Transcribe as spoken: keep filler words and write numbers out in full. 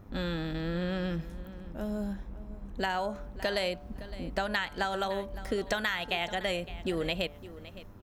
อืมเออแล้วก็เลยเจ้านายเราเราคือเจ้านายแกก็เลยอยู่ในเหตุ